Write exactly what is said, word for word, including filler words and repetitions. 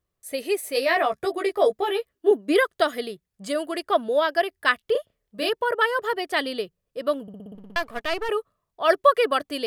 ସେହି ସେୟାର୍ ଅଟୋଗୁଡ଼ିକ ଉପରେ ମୁଁ ବିରକ୍ତ ହେଲି, ଯେଉଁଗୁଡ଼ିକ ମୋ ଆଗରେ କାଟି ବେପର୍ବାୟ ଭାବେ ଚାଲିଲେ ଏବଂ ଦୁର୍ଘଟଣା ଘଟାଇବାରୁ ଅଳ୍ପକେ ବର୍ତ୍ତିଲେ।